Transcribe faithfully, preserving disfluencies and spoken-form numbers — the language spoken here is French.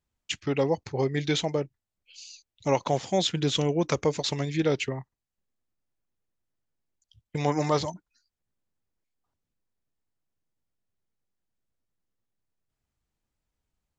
Tu peux l'avoir pour euh, mille deux cents balles. Alors qu'en France, mille deux cents euros, t'as pas forcément une villa, tu vois. Et moi, on m'a-